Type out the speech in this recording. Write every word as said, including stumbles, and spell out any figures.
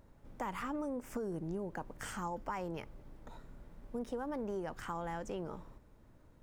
แต่ถ้ามึงฝืนอยู่กับเขาไปเนี่ยมึงคิดว่ามันดีกับเขาแล้วจริงเหรอ